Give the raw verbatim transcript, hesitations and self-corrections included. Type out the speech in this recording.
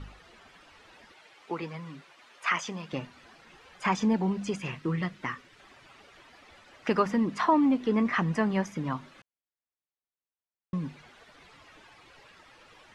우리는 자신에게, 자신의 몸짓에 놀랐다. 그것은 처음 느끼는 감정이었으며